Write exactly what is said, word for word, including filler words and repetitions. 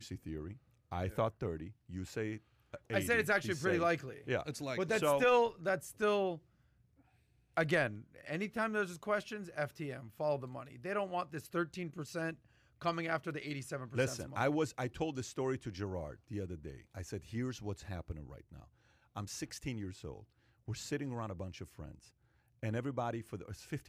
theory. I yeah. thought thirty. You say eighty. I said it's actually pretty say, likely. Yeah, it's likely. But that's so, still that's still. Again, anytime there's questions, F T M, follow the money. They don't want this thirteen percent coming after the eighty-seven percent. Listen, money. I was I told this story to Gerard the other day. I said, here's what's happening right now. I'm sixteen years old. We're sitting around a bunch of friends, and everybody for the it's fifteen